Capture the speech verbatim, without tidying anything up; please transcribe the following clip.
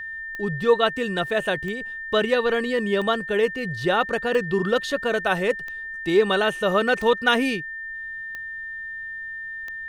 उद्योगातील नफ्यासाठी पर्यावरणीय नियमांकडे ते ज्या प्रकारे दुर्लक्ष करत आहेत ते मला सहनच होत नाही.